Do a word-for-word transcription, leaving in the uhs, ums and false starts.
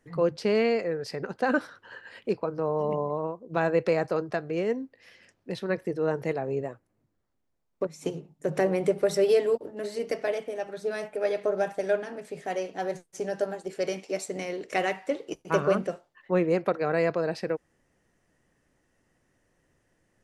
El coche, eh, se nota, y cuando va de peatón también, es una actitud ante la vida. Pues sí, totalmente. Pues oye, Lu, no sé si te parece, la próxima vez que vaya por Barcelona me fijaré a ver si noto más diferencias en el carácter y te Ajá, cuento. muy bien, porque ahora ya podrá ser